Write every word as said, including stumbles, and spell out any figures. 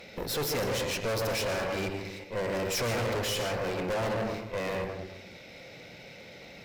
szociális és gazdasági sajátosságaiban